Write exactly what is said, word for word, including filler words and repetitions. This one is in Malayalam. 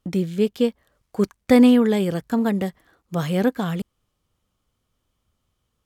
ദിവ്യയ്ക്ക് കുത്തനെയുള്ള ഇറക്കം കണ്ട് വയറു കാളി.